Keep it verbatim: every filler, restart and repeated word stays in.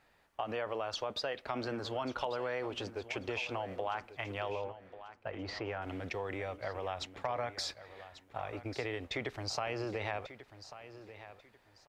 on the Everlast website. It comes in this one colorway, which is the traditional black and yellow that you see on a majority of Everlast products. Uh, you can get it in two different sizes. They have